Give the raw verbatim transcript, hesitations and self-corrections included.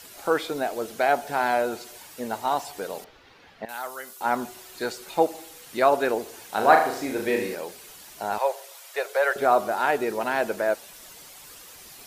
person that was baptized in the hospital. And I re I'm just hope y'all did. A, I'd like to see the video. I hope you did a better job than I did when I had to baptize.